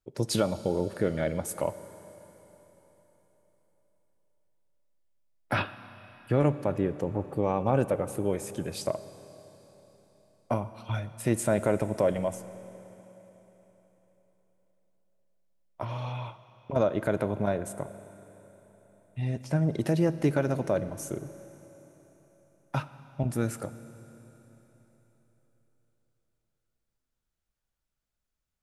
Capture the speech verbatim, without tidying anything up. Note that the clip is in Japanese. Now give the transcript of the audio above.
どちらの方がご興味ありますか？あ、ヨーロッパで言うと僕はマルタがすごい好きでした。あ、はい。誠一さん行かれたことあります？ああー、まだ行かれたことないですか？えーちなみにイタリアって行かれたことあります？あ、本当ですか？